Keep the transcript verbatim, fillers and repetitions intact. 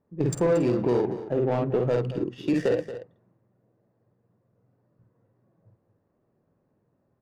Before you go, I want to hug you, she said.